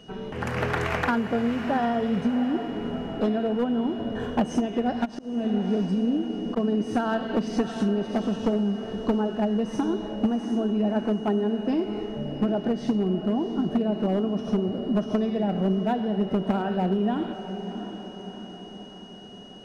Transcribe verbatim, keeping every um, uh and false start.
Antonita i Jimmy, enhorabuena. Així que ha sigut una il·lusió, Jimmy, començar els seus primers passos com, com a alcaldessa. Mai se m'olvidarà acompanyant-te. Vos aprecio un montón. En fi, a todos vos, vos conec de la rondalla de tota la vida.